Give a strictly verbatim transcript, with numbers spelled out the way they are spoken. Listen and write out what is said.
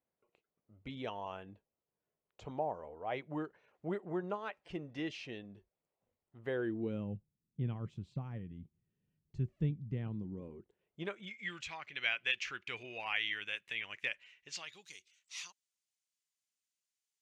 beyond tomorrow, right? We're we're we're not conditioned very well in our society to think down the road. You know, you, you were talking about that trip to Hawaii or that thing like that. It's like, okay, how